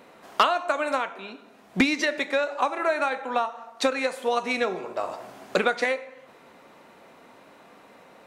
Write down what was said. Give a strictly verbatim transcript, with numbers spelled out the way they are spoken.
ആ തമിഴ്നാട്ടിൽ B J പിക്ക് അവരുടേതായിട്ടുള്ള ചെറിയ സ്വാധീനവുമുണ്ട്. ഒരുപക്ഷെ